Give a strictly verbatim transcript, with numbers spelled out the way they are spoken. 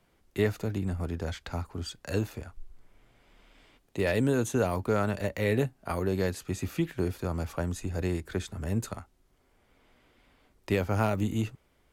efterligner Haridas Thakurs adfærd. Det er imidlertid afgørende, at alle aflægger et specifikt løfte om at fremsige Hare Krishna mantra. Derfor har vi i